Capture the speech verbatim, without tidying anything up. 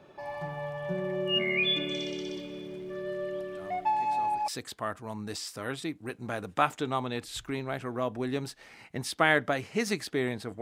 Six-part run this Thursday, written by the BAFTA-nominated screenwriter Rob Williams, inspired by his experience of